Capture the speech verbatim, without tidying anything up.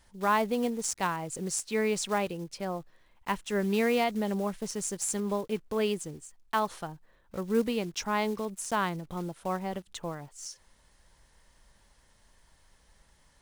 writhing in the skies, a mysterious writing till, after a myriad metamorphosis of symbol, it blazes, Alpha, a ruby and triangled sign upon the forehead of Taurus.